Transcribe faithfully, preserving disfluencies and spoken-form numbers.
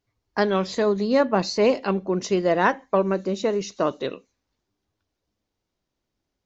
En el seu dia va ser amb considerat pel mateix Aristòtil.